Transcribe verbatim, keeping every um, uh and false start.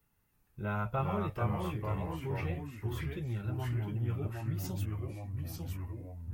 La parole est à Monsieur Eric Fauget, pour soutenir l'amendement numéro huit cent soixante.